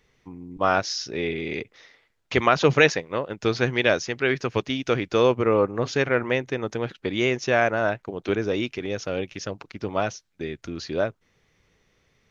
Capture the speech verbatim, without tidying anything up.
más, eh, que más ofrecen, ¿no? Entonces, mira, siempre he visto fotitos y todo, pero no sé realmente, no tengo experiencia, nada. Como tú eres de ahí, quería saber quizá un poquito más de tu ciudad.